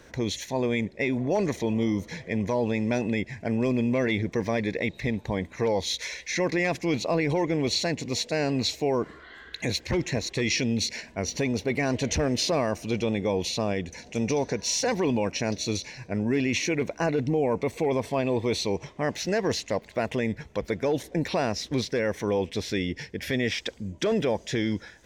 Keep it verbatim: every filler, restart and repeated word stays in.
post following a wonderful move involving Mountney and Ronan Murray, who provided a pinpoint cross. Shortly afterwards, Ollie Horgan was sent to the stands for his protestations as things began to turn sour for the Donegal side. Dundalk had several more chances and really should have added more before the final whistle. Harps never stopped battling, but the gulf in class was there for all to see. It finished Dundalk two,